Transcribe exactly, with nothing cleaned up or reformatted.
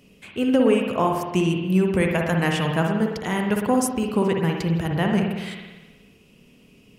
In the wake of the new Perikatan Nasional Government and, of course, the COVID nineteen pandemic,